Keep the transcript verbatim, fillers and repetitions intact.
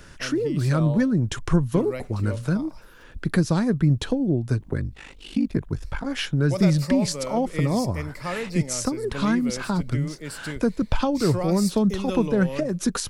extremely unwilling to provoke one of them, because I have been told that when heated with passion, as these beasts often are, it sometimes happens that the powder horns on top of their heads explode.